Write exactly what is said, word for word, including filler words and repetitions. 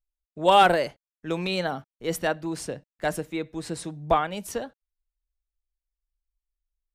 Oare lumina este adusă ca să fie pusă sub baniță?